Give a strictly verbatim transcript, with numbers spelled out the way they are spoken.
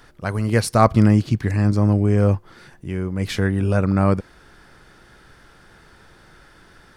Like when you get stopped, you know, you keep your hands on the wheel. You make sure you let them know that